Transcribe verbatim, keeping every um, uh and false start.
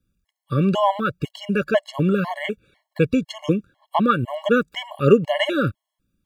ᱟᱢ ᱫᱚ ᱟᱢᱟᱜ ᱛᱤᱠᱤᱱ ᱫᱟᱠᱟ ᱡᱚᱢ ᱞᱟᱦᱟᱨᱮ ᱠᱟᱹᱴᱤᱡ ᱪᱩᱞᱩᱝ ᱟᱢᱟᱜ ᱱᱚᱝᱨᱟ ᱛᱤᱢ ᱟᱹᱨᱩᱵ ᱫᱟᱲᱮᱭᱟᱜᱼᱟ?